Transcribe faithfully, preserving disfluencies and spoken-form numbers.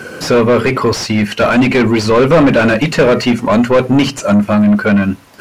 Server rekursiv, da einige Resolver mit einer iterativen Antwort nichts anfangen können.